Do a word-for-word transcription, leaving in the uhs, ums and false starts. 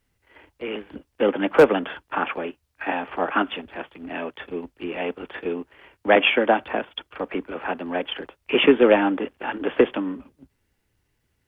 is build an equivalent pathway uh, for antigen testing now to be able to register that test for people who've had them registered. Issues around it, and the system